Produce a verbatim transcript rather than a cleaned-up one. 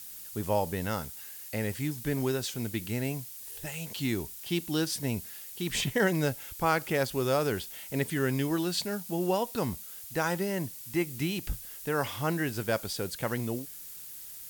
we've all been on. And if you've been with us from the beginning, thank you. Keep listening. Keep sharing the podcast with others. And if you're a newer listener, well, welcome. Dive in. Dig deep. There are hundreds of episodes covering the